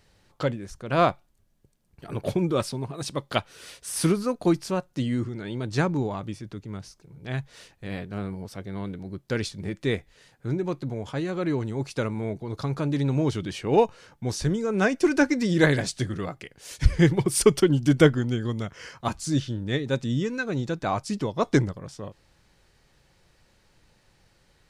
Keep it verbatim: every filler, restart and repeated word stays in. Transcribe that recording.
かりですから、あの今度はその話ばっかするぞこいつはっていう風な今ジャブを浴びせておきますけどね、えー、だからもうお酒飲んでもぐったりして寝て、んでもってもう這い上がるように起きたらもうこのカンカン照りの猛暑でしょ。もうセミが鳴いてるだけでイライラしてくるわけもう外に出たくねえ、こんな暑い日にね。だって家の中にいたって暑いと分かってんだからさ。